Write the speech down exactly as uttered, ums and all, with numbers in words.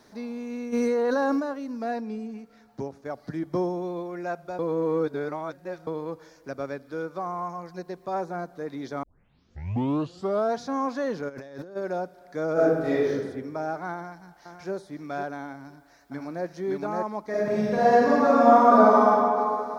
Et la marine m'a mis pour faire plus beau la bavette de rendez-vous. La bavette devant, je n'étais pas intelligent. Ça a changé, je l'ai de l'autre côté. Je suis marin, je suis malin, mais mon adjudant, mon capitaine, mon commandant